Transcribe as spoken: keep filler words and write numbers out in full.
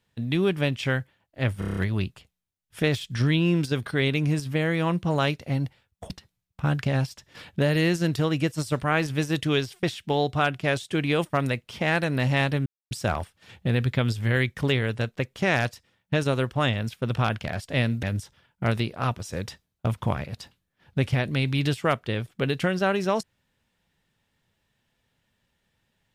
a new adventure every week. Fish dreams of creating his very own polite and podcast. That is, until he gets a surprise visit to his Fishbowl podcast studio from the Cat in the Hat himself, and it becomes very clear that the cat has other plans for the podcast, and plans are the opposite of quiet. The cat may be disruptive, but it turns out he's also